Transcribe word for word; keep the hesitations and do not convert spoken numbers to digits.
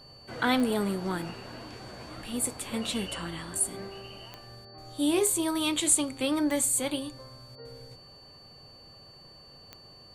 I'm the only one who pays attention to Todd Allison. He is the only interesting thing in this city.